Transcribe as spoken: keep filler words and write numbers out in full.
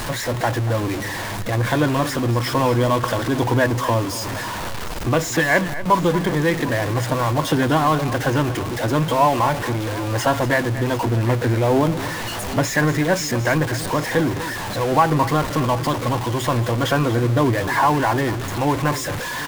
المنافسه بتاعت الدوري، يعني خلى المنافسه بين برشلونه والريال اكتر، اتلتيكو بعدت خالص. بس عيب برضه اتلتيكو زي كده، يعني مثلا ماتش زي ده اه انت اتهزمته اتهزمته اه ومعاك المسافه بعدت بينك وبين المركز الاول، بس يعني ما تيأس، انت عندك سكواد حلو، وبعد ما طلعت من الابطال كمان خصوصا انت ما بقاش عندك غير الدوري، يعني حاول عليه موت نفسك.